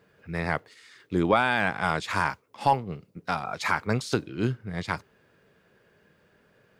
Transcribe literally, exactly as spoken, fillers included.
นะครับหรือว่าฉากห้องฉากหนังสือนะฉาก